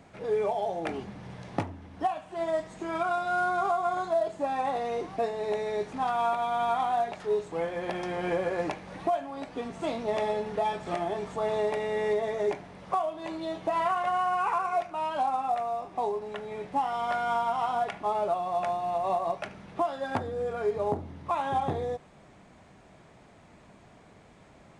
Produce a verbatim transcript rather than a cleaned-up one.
Hey ho! Yes, it's true, they say, it's nice this way, when we can sing and dance and sway, holding you tight, my love, holding you tight, my love. Hi, hi, hi, hi.